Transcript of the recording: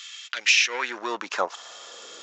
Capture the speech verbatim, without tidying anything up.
I'm sure you will become.